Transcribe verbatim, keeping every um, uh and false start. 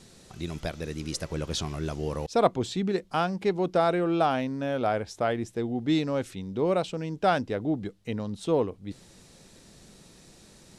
di non perdere di vista quello che sono il lavoro. Sarà possibile anche votare online. L'airstylist è Gubino e fin d'ora sono in tanti a Gubbio e non solo.